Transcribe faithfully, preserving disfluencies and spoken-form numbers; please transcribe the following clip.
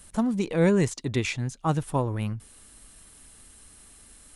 Some of the earliest editions are the following.